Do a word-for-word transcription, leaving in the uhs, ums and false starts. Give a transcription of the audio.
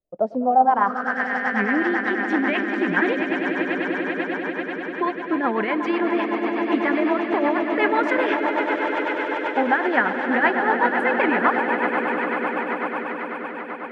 落とし物ならユーリーキッチンで決まり。ポップなオレンジ色で見た目もとってもおしゃれ。お鍋やフライパンもついてるよ。